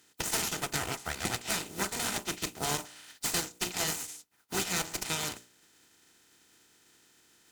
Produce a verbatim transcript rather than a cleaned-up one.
to finish up what they're offering. I'm like, hey, we're going to help you people, so because we have the talent